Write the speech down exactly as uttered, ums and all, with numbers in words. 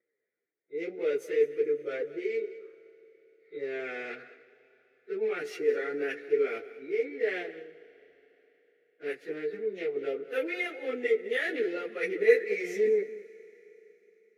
Ini buat saya pribadi, ya itu masih ranah khilafian. Macam-macamnya benar. Tapi yang uniknya adalah Pak Hidayat izin